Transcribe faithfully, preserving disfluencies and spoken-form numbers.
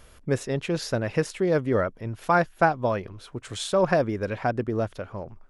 Miss Inches sent a history of Europe in five fat volumes, which were so heavy that it had to be left at home.